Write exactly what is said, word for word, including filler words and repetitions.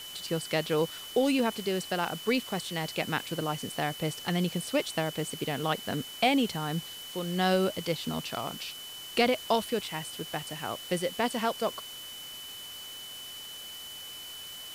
to your schedule. All you have to do is fill out a brief questionnaire to get matched with a licensed therapist, and then you can switch therapists if you don't like them anytime for no additional charge. Get it off your chest with BetterHelp. Visit betterhelp dot com.